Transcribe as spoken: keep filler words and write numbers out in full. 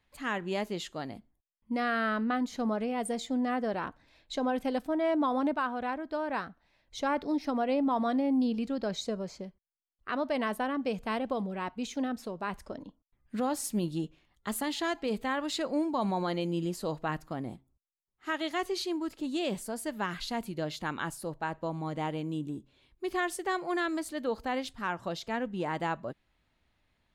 تربیتش کنه. نه، من شماره ازشون ندارم. شماره تلفن مامان بهاره رو دارم. شاید اون شماره مامان نیلی رو داشته باشه. اما به نظرم بهتره با مربیشون هم صحبت کنی. راست میگی. اصلا شاید بهتر باشه اون با مامان نیلی صحبت کنه. حقیقتش این بود که یه احساس وحشتی داشتم از صحبت با مادر نیلی. میترسیدم اونم مثل دخترش پرخاشگر و بیادب باشه.